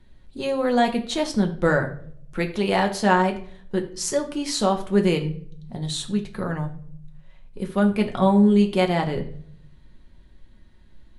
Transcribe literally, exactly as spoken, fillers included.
You were like a chestnut burr, prickly outside, but silky soft within, and a sweet kernel, if one can only get at it.